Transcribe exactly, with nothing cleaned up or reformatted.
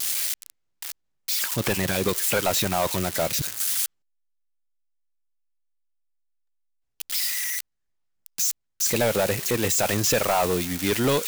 o tener algo relacionado con la cárcel. Es que la verdad es el estar encerrado y vivirlo